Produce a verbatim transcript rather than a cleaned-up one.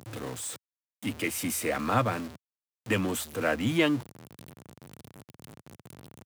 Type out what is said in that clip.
otros, y que si se amaban, demostrarían